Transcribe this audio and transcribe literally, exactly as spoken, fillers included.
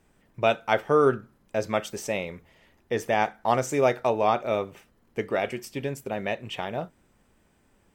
But I've heard as much the same, is that honestly, like a lot of the graduate students that I met in China,